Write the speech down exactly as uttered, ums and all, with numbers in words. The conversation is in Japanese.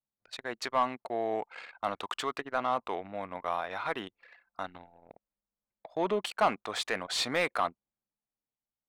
私が一番こう、あの、特徴的だなと思うのが、やはり、あの、報道機関としての使命感